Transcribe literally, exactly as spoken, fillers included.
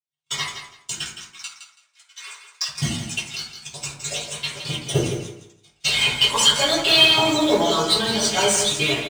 魚系のものはうちの人大好きで、